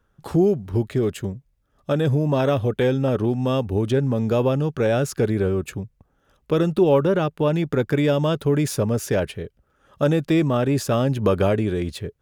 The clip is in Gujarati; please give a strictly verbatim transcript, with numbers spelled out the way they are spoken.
ખૂબ ભૂખ્યો છું અને હું મારા હોટલના રૂમમાં ભોજન મંગાવવાનો પ્રયાસ કરી રહ્યો છું, પરંતુ ઓર્ડર આપવાની પ્રક્રિયામાં થોડી સમસ્યા છે અને તે મારી સાંજ બગાડી રહી છે.